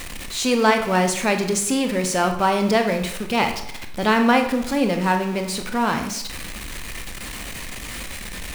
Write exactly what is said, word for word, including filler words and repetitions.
She likewise tried to deceive herself by endeavoring to forget, that I might complain of having been surprised.